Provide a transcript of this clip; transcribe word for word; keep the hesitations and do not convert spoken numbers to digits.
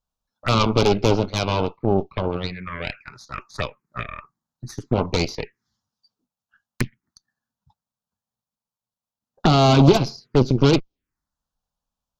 um, but it doesn't have all the cool coloring and all that kind of stuff. So uh, it's just more basic. Uh, yes, it's a great